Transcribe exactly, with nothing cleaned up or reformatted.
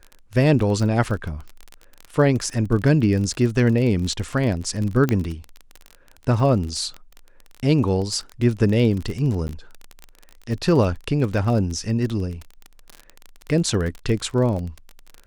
Vandals in Africa. Franks and Burgundians give their names to France and Burgundy. The Huns. Angles give the name to England. Attila, king of the Huns in Italy. Genseric takes Rome.